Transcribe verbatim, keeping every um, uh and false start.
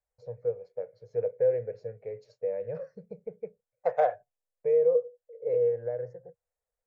son feos los tacos. Ha sido la peor inversión que he hecho este año. Pero eh, la receta